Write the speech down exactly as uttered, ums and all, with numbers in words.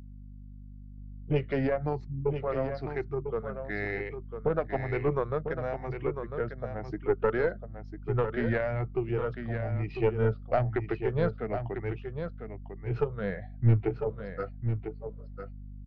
Y que ya no solo fuera un sujeto con el que, bueno, como en el uno, ¿no? Que nada más platicas con la secretaria, sino que ya tuvieras como misiones, aunque pequeñas, pero con él. Eso me, me empezó a gustar, me empezó a gustar.